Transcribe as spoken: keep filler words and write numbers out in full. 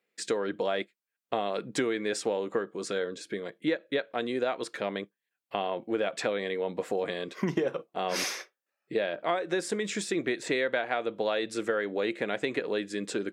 story Blake uh, doing this while the group was there and just being like, yep, yep, I knew that was coming uh, without telling anyone beforehand. yeah. Um, yeah. Uh, there's some interesting bits here about how the blades are very weak, and I think it leads into the